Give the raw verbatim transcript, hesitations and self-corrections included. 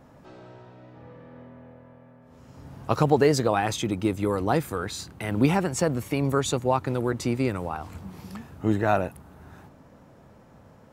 A couple days ago, I asked you to give your life verse, and we haven't said the theme verse of Walk in the Word T V in a while. Who's got it?